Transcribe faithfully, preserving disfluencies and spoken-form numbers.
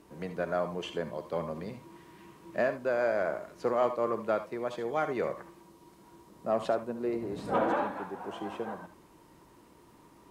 Mindanao Muslim Autonomy. And uh, throughout all of that, he was a warrior. Now suddenly he's thrust into the position of